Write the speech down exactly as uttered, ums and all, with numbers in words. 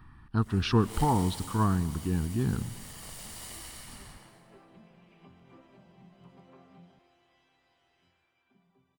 After a short pause, the crying began again.